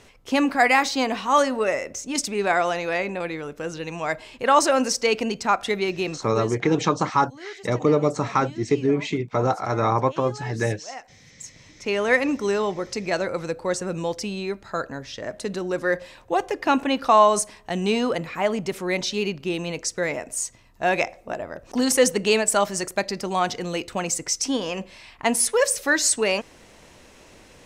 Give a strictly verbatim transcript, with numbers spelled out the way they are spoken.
Kim Kardashian Hollywood. Used to be viral anyway. Nobody really plays it anymore. It also owns a stake in the top trivia game. خلاص كده مش هنصح حد، يعني كل ما انصح حد يسيبني ويمشي، فلا انا هبطل انصح الناس. Taylor and Galil will work together over the course of a multi-year partnership to deliver what the company calls a new and highly differentiated gaming experience. Okay, whatever. Glue says the game itself is expected to launch in late twenty sixteen, and Swift's first swing